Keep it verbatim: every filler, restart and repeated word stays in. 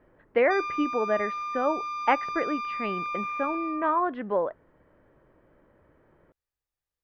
There are people that are so expertly trained and so knowledgeable